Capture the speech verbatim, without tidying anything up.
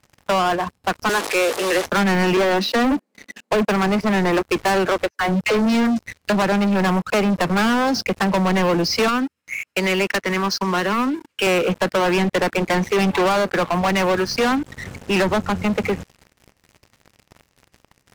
a las personas que ingresaron en el día de ayer. Hoy permanecen en el hospital Roque Sáenz Peña dos varones y una mujer internados que están con buena evolución. En el E C A tenemos un varón que está todavía en terapia intensiva intubado pero con buena evolución, y los dos pacientes que